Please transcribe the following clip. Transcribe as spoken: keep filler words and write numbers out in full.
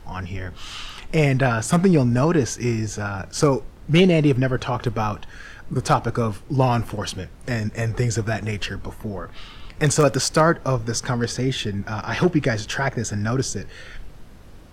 on here. And uh, something you'll notice is, uh, so me and Andy have never talked about the topic of law enforcement and, and things of that nature before. And so at the start of this conversation, uh, I hope you guys track this and notice it.